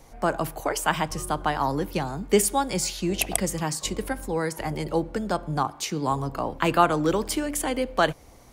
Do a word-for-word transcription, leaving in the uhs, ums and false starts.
But of course, I had to stop by Olive Young. This one is huge because it has two different floors and it opened up not too long ago. I got a little too excited, but